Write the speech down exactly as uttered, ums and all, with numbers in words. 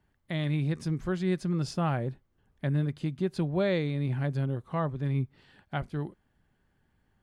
and he hits him. First, he hits him in the side, and then the kid gets away and he hides under a car. But then he, after